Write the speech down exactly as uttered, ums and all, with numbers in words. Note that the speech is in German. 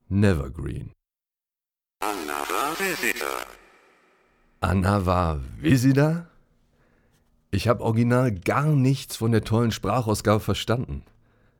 Nevergreen. Another visitor. Another visitor? Ich habe original gar nichts von der tollen Sprachausgabe verstanden.